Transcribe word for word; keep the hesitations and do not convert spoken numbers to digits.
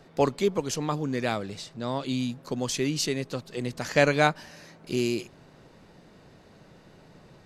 ¿Por qué? Porque son más vulnerables, ¿no? Y como se dice en, estos, en esta jerga, eh,